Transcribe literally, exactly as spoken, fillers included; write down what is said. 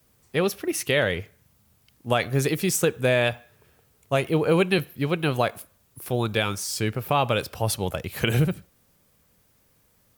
It was pretty scary. Like, because if you slipped there, like it, it wouldn't have, you wouldn't have like fallen down super far, but it's possible that you could have.